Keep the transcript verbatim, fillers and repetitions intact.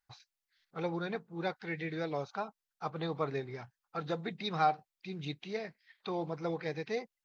मतलब उन्होंने पूरा क्रेडिट जो है लॉस का अपने ऊपर ले लिया। और जब भी टीम हार टीम जीतती है तो मतलब वो कहते थे